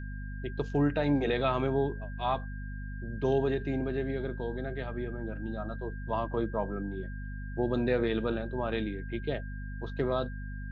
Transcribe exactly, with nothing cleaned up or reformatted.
एक तो full time मिलेगा हमें वो। आप दो बजे तीन बजे भी अगर कहोगे ना कि अभी हमें घर नहीं जाना, तो वहाँ कोई प्रॉब्लम नहीं है, वो बंदे अवेलेबल हैं तुम्हारे लिए, ठीक है। उसके बाद